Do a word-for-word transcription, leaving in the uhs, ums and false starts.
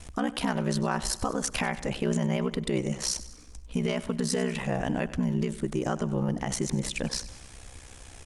On account of his wife's spotless character, he was unable to do this. He therefore deserted her and openly lived with the other woman as his mistress.